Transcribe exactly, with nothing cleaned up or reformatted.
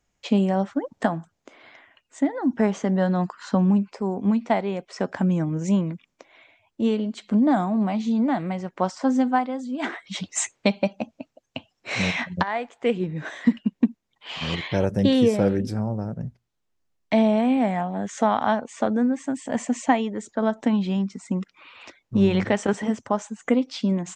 Cheguei, ela falou: "Então, você não percebeu não que eu sou muito muita areia para o seu caminhãozinho?" E ele tipo: "Não, imagina, mas eu posso fazer várias viagens." Uhum. Ai, que terrível. Aí o cara tem que E saber aí desenrolar, né? é, ela só a só dando essas essas saídas pela tangente, assim, e ele com Uhum. essas respostas cretinas.